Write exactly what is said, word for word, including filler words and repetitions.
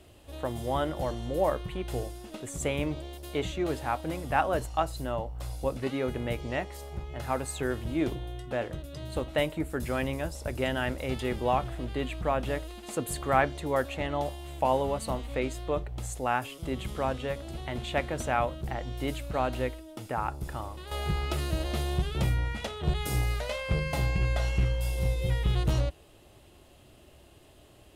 from one or more people the same issue is happening, that lets us know what video to make next and how to serve you better. So thank you for joining us. Again, I'm A J Block from Dig Project. Subscribe to our channel, follow us on Facebook slash Dig Project, and check us out at dig project dot com.